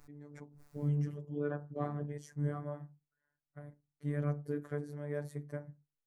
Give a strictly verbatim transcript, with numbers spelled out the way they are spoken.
Bilmiyorum, çok oyunculuk olarak bana geçmiyor ama hani yarattığı karizma gerçekten